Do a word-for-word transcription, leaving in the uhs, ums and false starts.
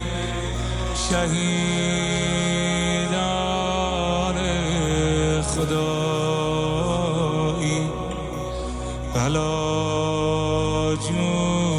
شهیدان خدایی بلا